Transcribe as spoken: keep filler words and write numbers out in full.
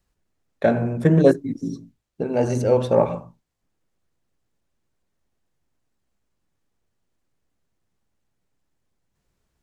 كان فيلم لذيذ، فيلم لذيذ قوي بصراحة.